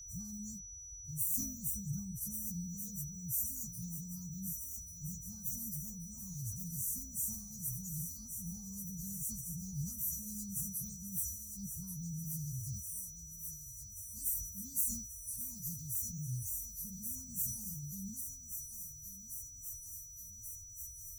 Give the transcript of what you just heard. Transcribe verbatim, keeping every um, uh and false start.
Seriously hard shorter waves were still cataloging. The coffins were wide due to suicides, drug and alcohol overdoses, delayed health screenings and treatments, and poverty-related deaths. This recent tragedy story should warn us all.